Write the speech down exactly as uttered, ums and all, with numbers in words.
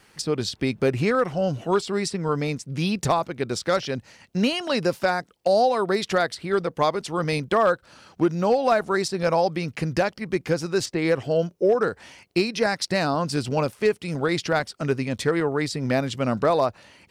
so to speak. But here at home, horse racing remains the topic of discussion, namely the fact all our racetracks here in the province remain dark, with no live racing at all being conducted because of the stay-at-home order. Ajax Downs is one of fifteen racetracks under the Ontario Racing Management umbrella.